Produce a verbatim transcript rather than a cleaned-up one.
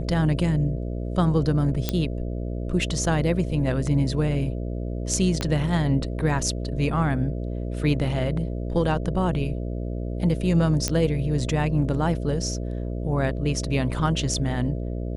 down again, fumbled among the heap, pushed aside everything that was in his way, seized the hand, grasped the arm, freed the head, pulled out the body, and a few moments later he was dragging the lifeless, or at least the unconscious man,